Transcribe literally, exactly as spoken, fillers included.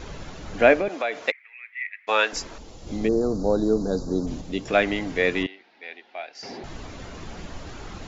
Driven by technology advance, mail volume has been declining very, very fast.